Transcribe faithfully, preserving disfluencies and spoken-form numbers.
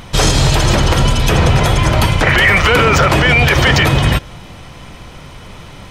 The invaders have been defeated.